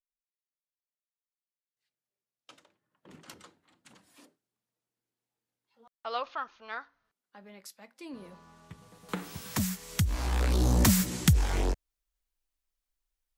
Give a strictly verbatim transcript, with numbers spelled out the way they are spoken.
Hello, Frumfner. I've been expecting you.